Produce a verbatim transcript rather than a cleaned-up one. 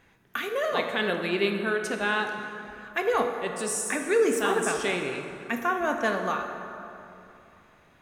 I know. Like, kind of leading her to that. I know. It just I really thought about shady. That. I thought about that a lot.